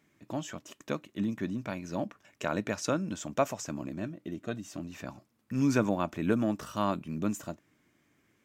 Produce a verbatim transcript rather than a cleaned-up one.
quand sur TikTok et LinkedIn par exemple, car les personnes ne sont pas forcément les mêmes et les codes y sont différents. Nous avons rappelé le mantra d'une bonne stratégie.